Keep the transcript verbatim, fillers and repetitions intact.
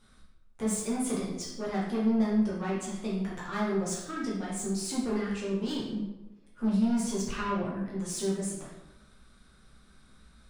This incident would have given them the right to think that the island was haunted by some supernatural being who used his power in the service of them.